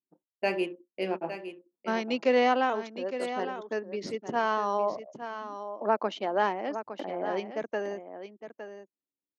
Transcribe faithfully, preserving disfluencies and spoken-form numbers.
Dakit, Eba, dakit. Ba, nik ere ala uste dut, usted bizitza olakoxea da, ez? Adinterte